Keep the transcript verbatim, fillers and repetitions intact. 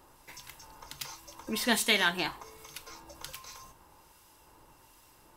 I'm just going to stay down here.